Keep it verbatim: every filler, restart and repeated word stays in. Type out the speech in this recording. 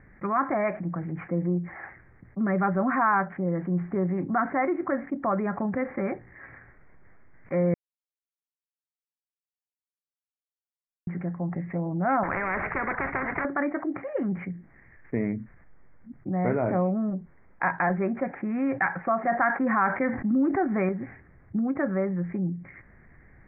problema técnico, a gente teve uma invasão hacker, a gente teve uma série de coisas que podem acontecer. É... O que aconteceu ou não, eu acho que é uma questão de transparência com o cliente. Sim. Né? Verdade. Então, a, a gente aqui sofre ataque hacker muitas vezes, muitas vezes, assim.